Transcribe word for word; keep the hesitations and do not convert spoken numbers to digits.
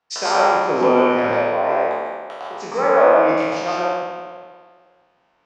starting to learn how to play. It's a great idea to show